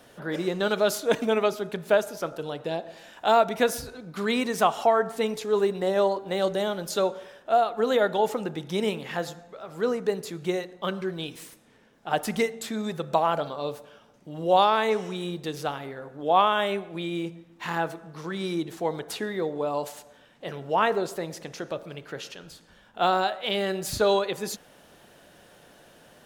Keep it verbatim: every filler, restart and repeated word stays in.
greedy, and none of us none of us would confess to something like that, uh, because greed is a hard thing to really nail nail down. And so uh, really our goal from the beginning has really been to get underneath, uh, to get to the bottom of why we desire, why we have greed for material wealth, and why those things can trip up many Christians. Uh, and so if this